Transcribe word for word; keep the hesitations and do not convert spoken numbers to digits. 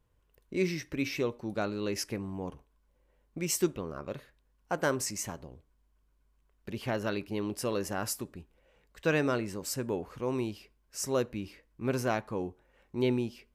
Ježiš prišiel ku Galilejskému moru. Vystúpil na vrch a tam si sadol. Prichádzali k nemu celé zástupy, ktoré mali so sebou chromých, slepých, mrzákov, nemých